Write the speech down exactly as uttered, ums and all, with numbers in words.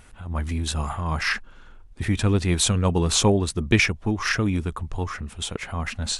My views are harsh. The futility of so noble a soul as the bishop will show you the compulsion for such harshness.